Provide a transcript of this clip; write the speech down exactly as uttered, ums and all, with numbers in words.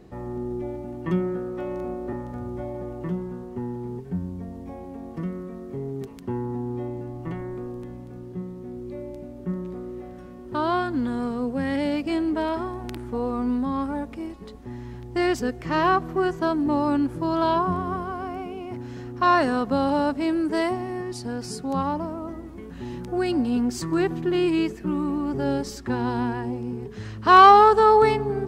On a wagon bound for market, there's a calf with a mournful eye. High above him there's a swallow winging swiftly through the sky. How the wind